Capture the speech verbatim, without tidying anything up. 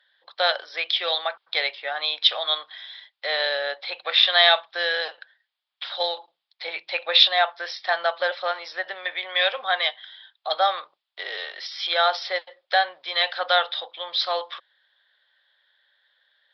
da zeki olmak gerekiyor. Hani hiç onun e, tek başına yaptığı talk, te, tek başına yaptığı stand-up'ları falan izledim mi bilmiyorum. Hani adam e, siyasetten dine kadar toplumsal